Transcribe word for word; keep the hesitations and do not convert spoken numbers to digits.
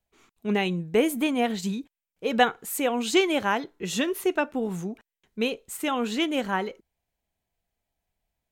on a une baisse d'énergie, eh ben c'est en général, je ne sais pas pour vous, mais c'est en général